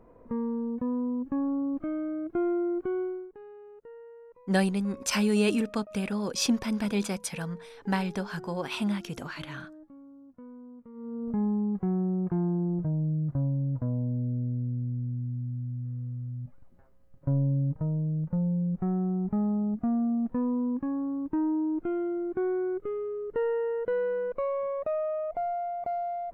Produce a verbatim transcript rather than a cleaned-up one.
너희는 자유의 율법대로 심판받을 자처럼 말도 하고 행하기도 하라.